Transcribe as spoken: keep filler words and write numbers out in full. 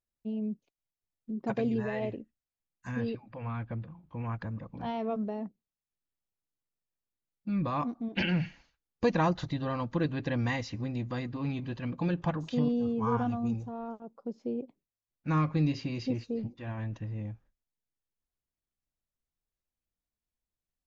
i, i Capelli capelli veri. veri. Eh sì, Sì, un po' macabro, un po' macabro come... eh, vabbè. Bah. Mm-mm. Poi tra l'altro ti durano pure due o tre mesi, quindi vai ogni due o tre mesi, come il parrucchiere Sì, normale, durano un quindi... sacco, sì. No, quindi sì, Sì, sì, sì, sì. sinceramente sì.